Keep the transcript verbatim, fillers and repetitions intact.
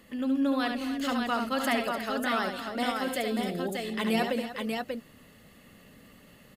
นุ่มนวลทำความเข้าใจกับเขาหน่อยแม่เข้าใจหนูอันนี้เป็นอันนี้เป็น